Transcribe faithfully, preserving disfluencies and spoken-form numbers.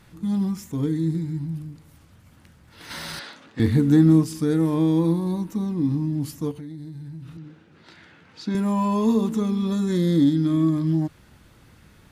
ونستعين اهدنا الصراط المستقيم صراط الذين